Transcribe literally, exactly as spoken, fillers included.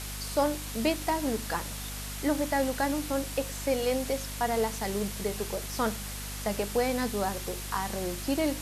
son betaglucanos. Los betaglucanos son excelentes para la salud de tu corazón, ya que pueden ayudarte a reducir el